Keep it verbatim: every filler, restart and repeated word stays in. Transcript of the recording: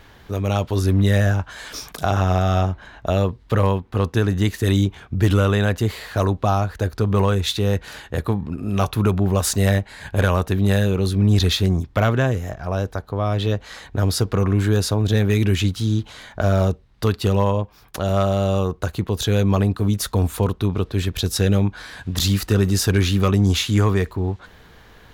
znamená po zimě a, a, a pro, pro ty lidi, kteří bydleli na těch chalupách, tak to bylo ještě jako na tu dobu vlastně relativně rozumné řešení. Pravda je, ale taková, že nám se prodlužuje samozřejmě věk dožití, to tělo uh, taky potřebuje malinko víc komfortu, protože přece jenom dřív ty lidi se dožívali nižšího věku.